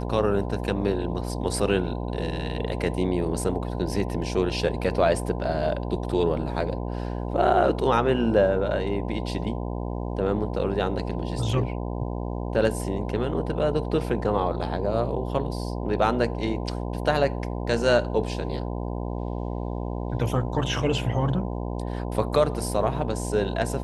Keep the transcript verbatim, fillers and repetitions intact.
تقرر ان انت تكمل المس- المسار ال- آه، الاكاديمي، ومثلا ممكن تكون زهقت من شغل الشركات وعايز تبقى دكتور ولا حاجه، فتقوم عامل آه، بقى ايه بي اتش دي. تمام، وانت اوريدي عندك بالظبط. الماجستير، ثلاث سنين كمان وتبقى دكتور في الجامعه ولا حاجه، وخلاص يبقى عندك ايه، تفتح لك كذا اوبشن يعني. انت فكرتش خالص في الحوار ده؟ فكرت الصراحه، بس للاسف